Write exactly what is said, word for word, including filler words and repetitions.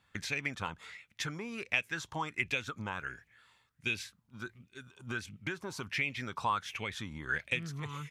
It's saving time. To me, at this point, it doesn't matter. This the, this business of changing the clocks twice a year. It's, mm-hmm.